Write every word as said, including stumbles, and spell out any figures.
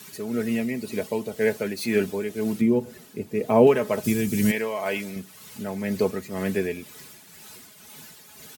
según los lineamientos y las pautas que había establecido el Poder Ejecutivo, este, ahora a partir del primero hay un, un aumento aproximadamente del